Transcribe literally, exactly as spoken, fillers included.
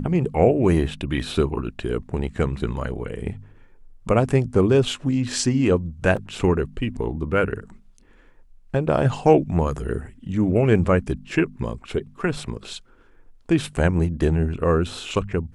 I mean always to be civil to Tip when he comes in my way, but I think the less we see of that sort of people, the better. And I hope, Mother, you won't invite the Chipmunks at Christmas. These family dinners are such a